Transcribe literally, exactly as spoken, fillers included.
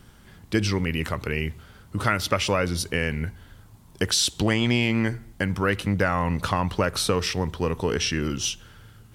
digital media company who kind of specializes in explaining and breaking down complex social and political issues